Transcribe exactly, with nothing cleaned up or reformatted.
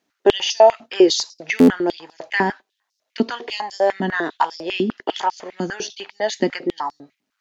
Per això és, junt amb la llibertat, tot el que han de demanar a la llei els reformadors dignes d'aquest nom.